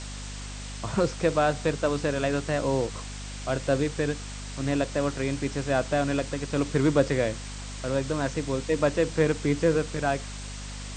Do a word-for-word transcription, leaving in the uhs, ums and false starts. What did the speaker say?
और उसके बाद फिर तब उसे रियलाइज़ होता है ओ, और तभी फिर उन्हें लगता है वो ट्रेन पीछे से आता है, उन्हें लगता है कि चलो फिर भी बच गए, और वो एकदम ऐसे ही बोलते बचे, फिर पीछे से फिर आ